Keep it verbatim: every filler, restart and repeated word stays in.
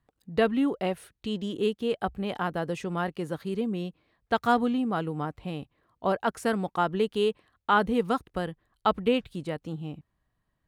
W F T D A کے اپنے اعداد و شمار کے ذخیرے میں تقابلی معلومات ہیں اور اکثر مقابلے کے آدھے وقت پر اپ ڈیٹ کی جاتی ہیں۔